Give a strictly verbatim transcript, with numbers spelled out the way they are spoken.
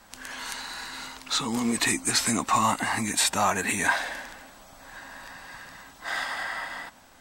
So let me take this thing apart and get started here.